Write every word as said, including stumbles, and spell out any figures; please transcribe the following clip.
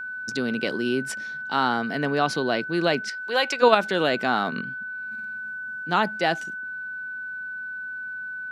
doing to get leads. Um, and then we also like we liked we like to go after like um not death